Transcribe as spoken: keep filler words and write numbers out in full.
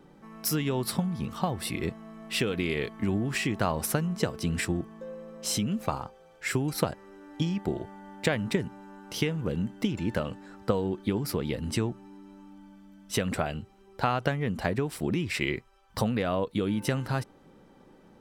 自幼聪颖好学，涉猎儒释道三教经书，刑法、书算、医卜、战阵、天文、地理等都有所研究。相传他担任台州府吏时，同僚有意将他